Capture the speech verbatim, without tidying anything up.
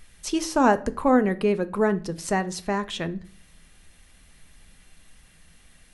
As he saw it, the coroner gave a grunt of satisfaction.